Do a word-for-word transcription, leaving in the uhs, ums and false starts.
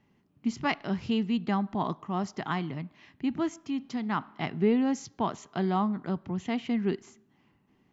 Despite a heavy downpour across the island, people still turned up at various spots along a procession routes